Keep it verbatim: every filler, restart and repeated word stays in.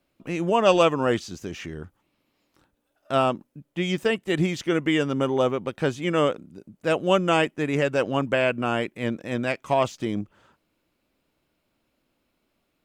he won eleven races this year. Um, do you think that he's going to be in the middle of it? Because, you know, that one night that he had that one bad night and, and that cost him.